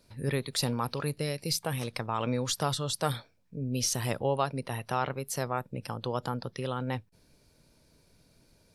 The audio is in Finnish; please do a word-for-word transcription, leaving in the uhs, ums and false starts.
yrityksen maturiteetista, eli valmiustasosta, missä he ovat, mitä he tarvitsevat, mikä on tuotantotilanne.